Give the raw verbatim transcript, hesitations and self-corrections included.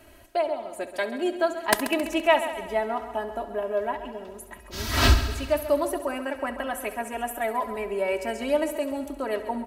pero vamos a ser changuitos. Así que mis chicas, ya no tanto bla bla bla y vamos a comenzar. Chicas, como se pueden dar cuenta, las cejas ya las traigo media hechas. Yo ya les tengo un tutorial completo